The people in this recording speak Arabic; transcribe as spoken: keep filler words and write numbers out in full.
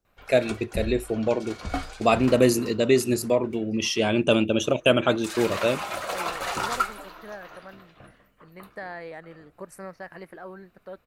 كان بتكلفهم برضه. وبعدين ده بيزنس، ده بيزنس برضه، ومش يعني انت انت مش رايح تعمل حجز كوره، فاهم؟ اه وبرضه المشكله كمان ان انت يعني الكورس اللي انا قلت لك عليه في الاول، انت بتقعد